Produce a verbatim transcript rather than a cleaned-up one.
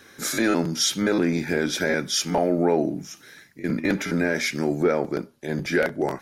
In the film, Smillie has had small roles in International Velvet and Jaguar.